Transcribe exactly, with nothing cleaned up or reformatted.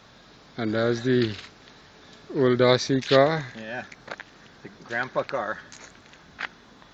And there's the old R C car. Yeah, the grandpa car.